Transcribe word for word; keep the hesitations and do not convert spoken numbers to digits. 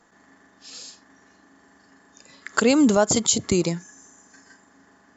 крым двадцать четыре